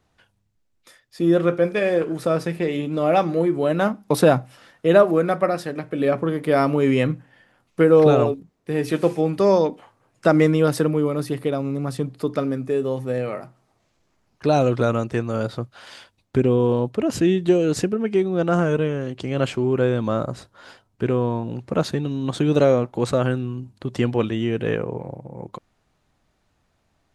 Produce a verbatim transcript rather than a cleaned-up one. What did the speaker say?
Si de repente usaba C G I, no era muy buena, o sea, era buena para hacer las peleas porque quedaba muy bien, pero Claro, desde cierto punto también iba a ser muy bueno si es que era una animación totalmente dos D, ¿verdad? claro, claro, entiendo eso. Pero, pero así, yo siempre me quedé con ganas de ver eh, quién era Shura y demás. Pero, pero así, no, no sé qué otra cosa en tu tiempo libre o